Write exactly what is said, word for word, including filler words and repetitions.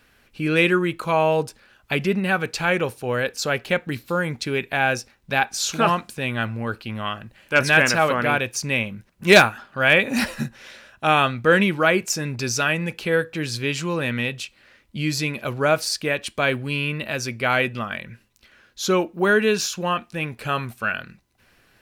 He later recalled, "I didn't have a title for it, so I kept referring to it as that swamp huh. thing I'm working on." That's, and that's how funny. It got its name. Yeah, right? um, Bernie writes and designed the character's visual image using a rough sketch by Ween as a guideline. So where does Swamp Thing come from?